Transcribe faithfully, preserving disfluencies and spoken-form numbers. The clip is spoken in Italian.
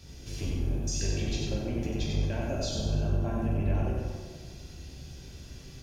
Il film si è principalmente incentrata su una campagna virale.